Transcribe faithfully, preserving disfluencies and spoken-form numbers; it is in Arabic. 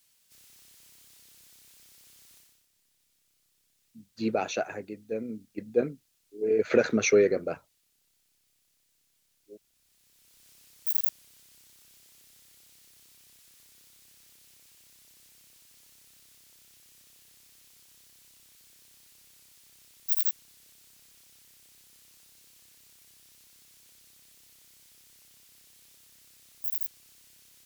دي باعشقها جدًا، جدًا، وفراخ مشوية جنبها.